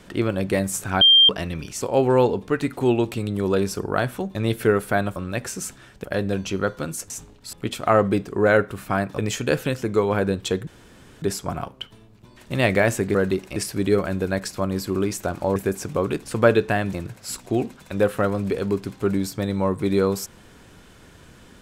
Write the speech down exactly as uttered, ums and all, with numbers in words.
even against high enemies. So overall a pretty cool looking new laser rifle, and if you're a fan of Nexus, the energy weapons, which are a bit rare to find, then you should definitely go ahead and check this one out. And yeah guys, I get ready in this video and the next one is release time, or that's about it. So by the time in school, and therefore I won't be able to produce many more videos.